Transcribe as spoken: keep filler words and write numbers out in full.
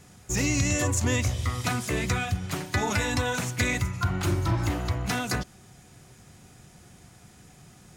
Sieh ins mich, ganz egal, wohin es geht.